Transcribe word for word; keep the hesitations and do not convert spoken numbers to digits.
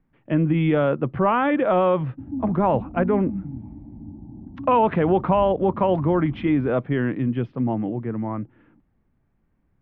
And the uh, the pride of oh god, I don't. Oh, okay. We'll call we'll call Gordy Cheese up here in just a moment. We'll get him on.